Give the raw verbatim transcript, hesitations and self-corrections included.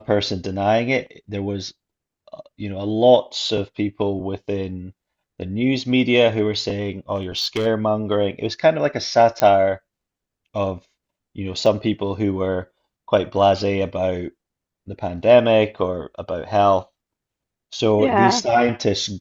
person denying it. There was, uh, you know, lots of people within the news media who were saying, "Oh, you're scaremongering." It was kind of like a satire of, you know, some people who were quite blasé about the pandemic or about health. So these Yeah. scientists